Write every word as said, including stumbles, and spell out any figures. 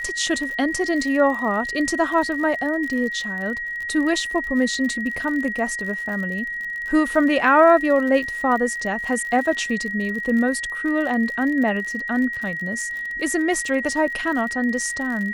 it should have entered into your heart, into the heart of my own dear child, to wish for permission to become the guest of a family, who from the hour of your late father's death has ever treated me with the most cruel and unmerited unkindness, is a mystery that I cannot understand.